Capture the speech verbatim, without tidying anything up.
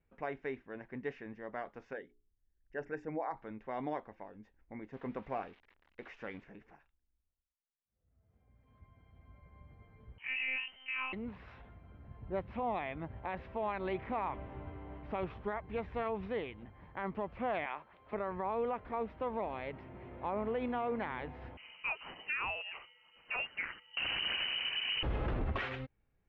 play FIFA in the conditions you're about to see. Just listen what happened to our microphones when we took them to play Extreme FIFA. The time has finally come, so strap yourselves in and prepare for the roller coaster ride only known as